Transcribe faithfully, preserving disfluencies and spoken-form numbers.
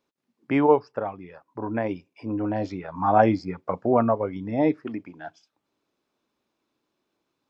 Viu a Austràlia, Brunei, Indonèsia, Malàisia, Papua Nova Guinea i Filipines.